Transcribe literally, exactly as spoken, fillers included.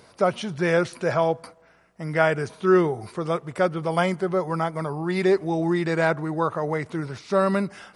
such as this to help and guide us through. For the, because of the length of it, we're not going to read it. We'll read it as we work our way through the sermon.